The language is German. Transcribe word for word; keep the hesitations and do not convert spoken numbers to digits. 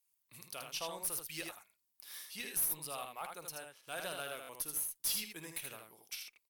Dann schauen wir uns das Bier an. Hier ist unser Marktanteil leider, leider Gottes tief in den Keller gerutscht.